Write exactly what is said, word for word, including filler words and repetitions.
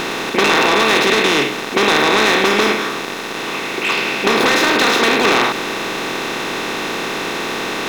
มึงหมายความว่าไงคิดได้ดีมึงหมายความว่าไงมึงมึงมึง question judgment กูเหรอ